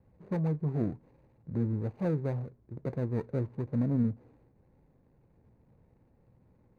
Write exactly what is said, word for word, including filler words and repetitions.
Kwa mwezi huu, dozi za Pfizer zipatazo elfu themanini